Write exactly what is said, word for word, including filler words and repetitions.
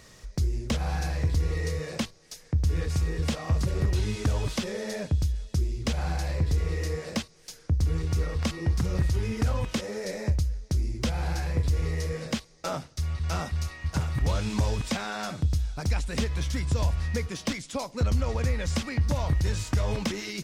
We right here. This is all that we don't share. We right here. Bring your crew, cause we don't care. We right here. Uh, uh, uh. One more time. I got to hit the streets off, make the streets talk, let them know it ain't a sweet walk. This gon' be